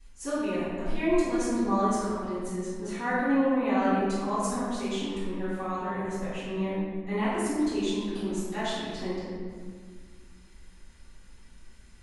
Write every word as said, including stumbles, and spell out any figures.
Sylvia, appearing to listen to Molly's confidences, was hearkening in reality to all this conversation between her father and the specksioneer, and at this invitation became especially attentive.